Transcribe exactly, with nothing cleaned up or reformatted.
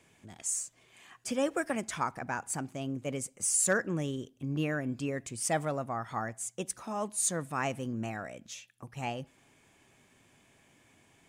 Today, we're going to talk about something that is certainly near and dear to several of our hearts. It's called surviving marriage, okay?